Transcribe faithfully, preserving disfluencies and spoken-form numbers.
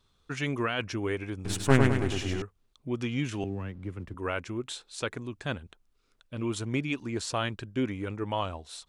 Pershing graduated in the spring of this year with the usual rank given to graduates, second lieutenant, and was immediately assigned to duty under Miles.